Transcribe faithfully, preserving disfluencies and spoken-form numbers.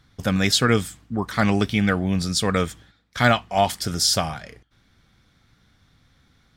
with them. They sort of were kind of licking their wounds and sort of kind of off to the side.